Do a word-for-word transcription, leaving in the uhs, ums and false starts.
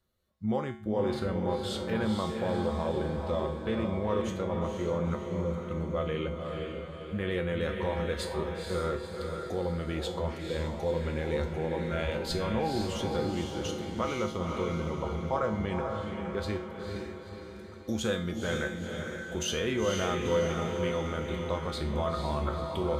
monipuolisemmaksi, enemmän pallohallintaa. Pelimuodostelmakin on muuttunut välillä neljä neljä kaksi, kolme viisi kaksi, kolme neljä kolme. Se on ollut sitä yritystä. Välillä se on toiminut vähän paremmin ja sitten useimmiten, kun se ei ole enää toiminut, niin on menty takaisin vanhaan tulo,